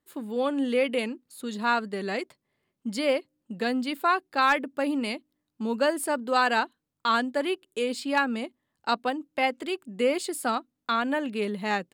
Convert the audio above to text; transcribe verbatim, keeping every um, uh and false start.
वोन लेडेन सुझाव देलथि जे गंजिफा कार्ड पहिने मुगलसभ द्वारा आन्तरिक एशियामे अपन पैतृक देशसँ आनल गेल होयत।